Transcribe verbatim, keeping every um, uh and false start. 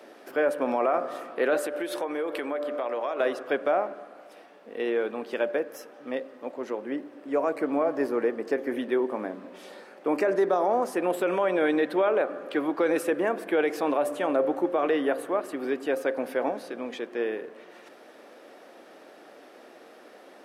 À ce moment-là, et là c'est plus Roméo que moi qui parlera. Là il se prépare et euh, donc il répète, mais donc aujourd'hui il n'y aura que moi, désolé, mais quelques vidéos quand même. Donc Aldébaran, c'est non seulement une, une étoile que vous connaissez bien, parce que Alexandre Astier en a beaucoup parlé hier soir, si vous étiez à sa conférence, et donc j'étais